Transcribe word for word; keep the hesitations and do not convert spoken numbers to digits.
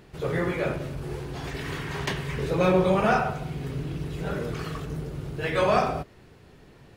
So here we go. Is the level going up? Did it go up?